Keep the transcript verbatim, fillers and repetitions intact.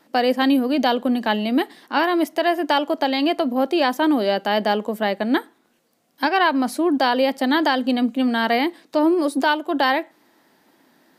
परेशानी होगी दाल को निकालने में। अगर हम इस तरह से दाल को तलेंगे तो बहुत ही आसान हो जाता है दाल को फ्राई करना। अगर आप मसूर दाल या चना दाल की नमकीन बना रहे हैं तो हम उस दाल को डायरेक्ट